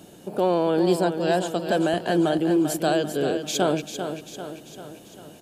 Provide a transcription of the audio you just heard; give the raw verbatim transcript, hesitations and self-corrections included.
Donc, on les encourage fortement à demander au ministère de changer.